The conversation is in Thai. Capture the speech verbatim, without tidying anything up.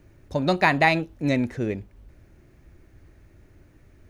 ผมต้องการได้เงินคืน